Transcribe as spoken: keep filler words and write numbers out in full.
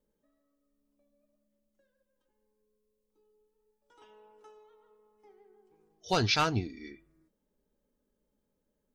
浣纱女。